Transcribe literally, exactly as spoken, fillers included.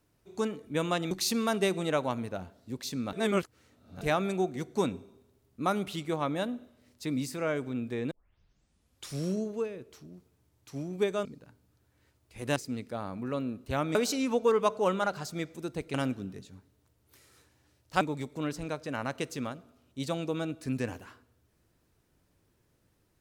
육군 몇만이 육십만 대군이라고 합니다. 육십만. 대한민국 육군만 비교하면 지금 이스라엘 군대는 두 배, 두, 두 배가 입니다. 대단했습니까? 물론 대한민국이 이 보고를 받고 얼마나 가슴이 뿌듯했긴 한 군대죠. 대한민국 육군을 생각지는 않았겠지만 이 정도면 든든하다.